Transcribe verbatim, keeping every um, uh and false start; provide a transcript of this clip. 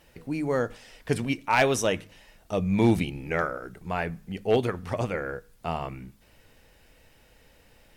We were, because we, I was like a movie nerd. My older brother, um,